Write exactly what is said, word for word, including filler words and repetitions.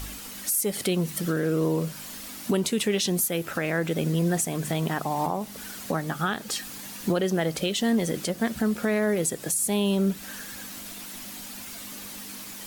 sifting through, when two traditions say prayer, do they mean the same thing at all or not? What is meditation? Is it different from prayer? Is it the same?